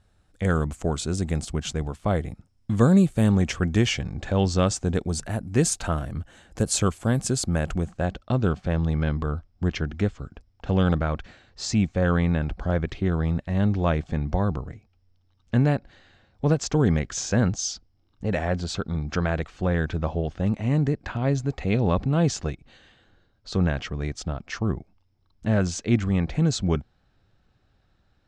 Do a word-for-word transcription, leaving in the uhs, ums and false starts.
Arab forces against which they were fighting. Verney family tradition tells us that it was at this time that Sir Francis met with that other family member, Richard Gifford, to learn about seafaring and privateering and life in Barbary. And that, well, that story makes sense. It adds a certain dramatic flair to the whole thing, and it ties the tale up nicely. So naturally, it's not true. As Adrian Tennis would